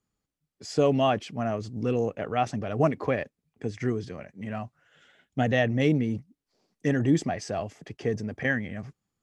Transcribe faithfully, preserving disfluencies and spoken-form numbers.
so much when I was little at wrestling, but I wanted to quit because Drew was doing it. You know, my dad made me introduce myself to kids in the pairing, you know,